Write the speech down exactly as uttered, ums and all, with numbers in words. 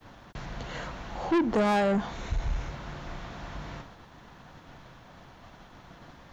худая